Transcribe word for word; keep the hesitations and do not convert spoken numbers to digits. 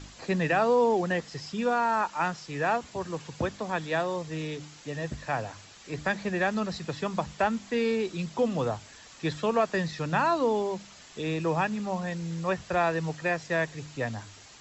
generado una excesiva ansiedad por los supuestos aliados de Janet Jara. Están generando una situación bastante incómoda, que solo ha tensionado eh, los ánimos en nuestra democracia cristiana.